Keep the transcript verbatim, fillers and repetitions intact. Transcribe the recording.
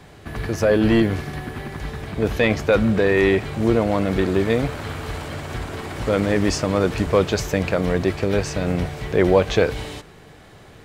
Because I live the things that they wouldn't want to be living. But maybe some other people just think I'm ridiculous and they watch it.